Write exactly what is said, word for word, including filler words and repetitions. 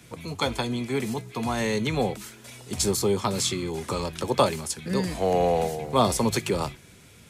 今回のタイミングよりもっと前にも一度そういう話を伺ったことはありますけど、うん、まあその時は